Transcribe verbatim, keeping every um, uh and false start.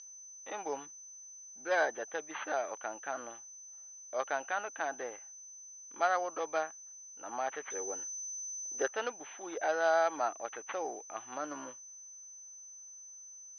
Mbom, bere a gyata bisaa ɔkankan no, ɔkankan no kaa dɛ, mara wo dɔba na makyekyer wo no. Gyata no bu fuwii ara ma ɔtetew ahoma no mu.